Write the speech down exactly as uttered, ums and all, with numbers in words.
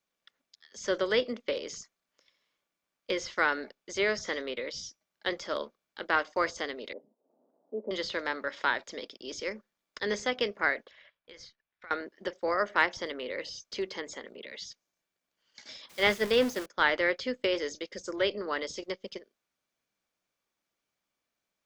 so the latent phase is from zero centimeters until about four centimeters. You can just remember five to make it easier. And the second part is from the four or five centimeters to ten centimeters. And as the names imply, there are two phases because the latent one is significant